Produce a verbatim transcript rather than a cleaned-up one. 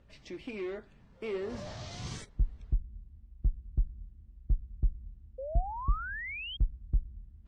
to here is